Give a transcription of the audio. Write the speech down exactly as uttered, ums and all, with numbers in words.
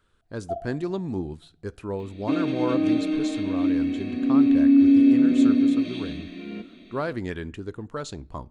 As the pendulum moves, it throws one or more of these piston rod ends into contact with the inner surface of the ring, driving it into the compressing pump.